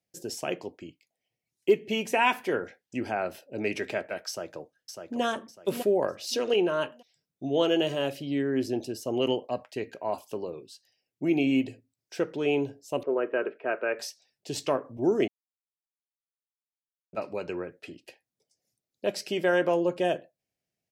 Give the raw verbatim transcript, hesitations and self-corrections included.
the cycle peak? It peaks after you have a major CapEx cycle, cycle not cycle. Before, certainly not one and a half years into some little uptick off the lows. We need tripling, something like that of CapEx to start worrying about whether we're at peak. Next key variable I'll look at,